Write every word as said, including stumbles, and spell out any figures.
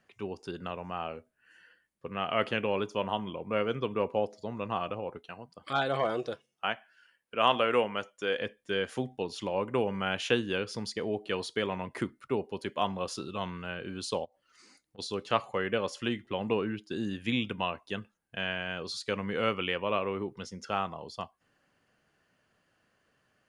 dåtid när de är på den här, jag kan ju dra lite vad den handlar om. Jag vet inte om du har pratat om den här, det har du kanske inte. Nej, det har jag inte. Nej. Det handlar ju då om ett, ett fotbollslag då med tjejer som ska åka och spela någon kupp då på typ andra sidan U S A. Och så kraschar ju deras flygplan då ute i vildmarken. Eh, och så ska de ju överleva där då ihop med sin tränare och så.